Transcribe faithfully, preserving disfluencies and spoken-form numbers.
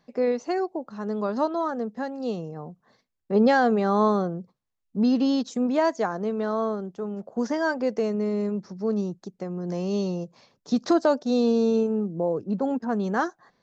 계획을 세우고 가는 걸 선호하는 편이에요. 왜냐하면 미리 준비하지 않으면 좀 고생하게 되는 부분이 있기 때문에 기초적인 뭐 이동편이나